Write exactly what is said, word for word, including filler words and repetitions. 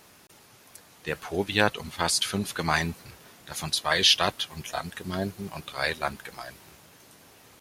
Der Powiat umfasst fünf Gemeinden, davon zwei Stadt- und Landgemeinden und drei Landgemeinden.